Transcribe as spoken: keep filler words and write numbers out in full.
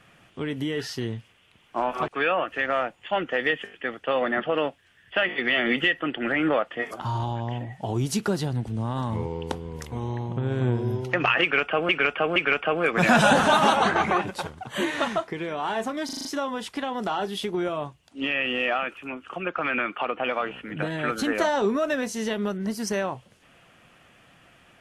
우리 니엘 씨. 어, 맞고요. 제가 처음 데뷔했을 때부터 그냥 서로 시작이 그냥 의지했던 동생인 것 같아요. 아, 어, 의지까지 하는구나. 어. 어. 네. 그냥 말이 그렇다고, 그렇다고, 그렇다고요, 그냥. 그렇죠. 그래요. 아, 성현 씨도 한번 슈키라 한번 나와주시고요. 예, 예. 아, 지금 컴백하면은 바로 달려가겠습니다. 네. 불러주세요. 진짜 응원의 메시지 한번 해주세요.